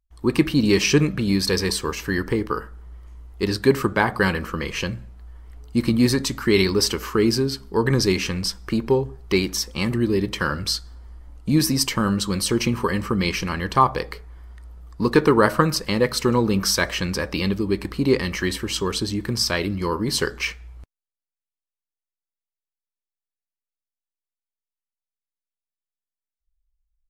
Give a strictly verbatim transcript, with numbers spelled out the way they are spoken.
Wikipedia shouldn't be used as a source for your paper. It is good for background information. You can use it to create a list of phrases, organizations, people, dates, and related terms. Use these terms when searching for information on your topic. Look at the reference and external links sections at the end of the Wikipedia entries for sources you can cite in your research.